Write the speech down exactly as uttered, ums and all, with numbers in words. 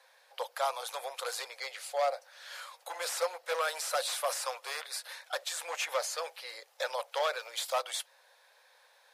tocar, nós não vamos trazer ninguém de fora. Começamos pela insatisfação deles, a desmotivação que é notória no estado